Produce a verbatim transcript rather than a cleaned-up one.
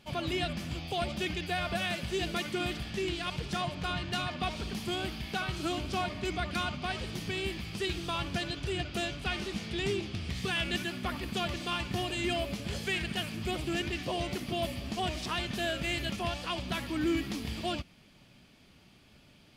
verliert. Feuchte Gedärme, ey, mein durch die abgeschaut, deiner Waffe gefüllt. Dein Hirn schäumt über Grad bei den Bein. Ziegenmann penetriert mit seinem Glied. Brennende Fackelsäule in mein Podium. Währenddessen wirst du in den Boden gepumpt. Und Scheite redet von tausend Akolyten. Und